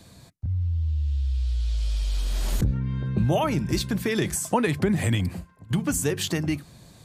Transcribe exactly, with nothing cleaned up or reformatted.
Moin, ich bin Felix. Und ich bin Henning. Du bist selbstständig